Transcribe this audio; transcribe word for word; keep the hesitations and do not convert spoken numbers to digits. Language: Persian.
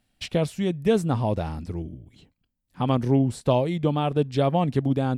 لشکر سوی دز نهادند روی. همان روستایی دو مرد جوان که بودند